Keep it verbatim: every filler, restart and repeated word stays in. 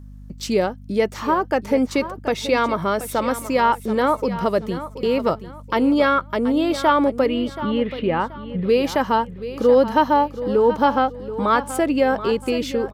यथा कथञ्चित् पश्यामः समस्या न उद्भवति एव अन्या अन्येषामुपरि ईर्ष्या द्वेषः क्रोधः लोभः मात्सर्य एतेषु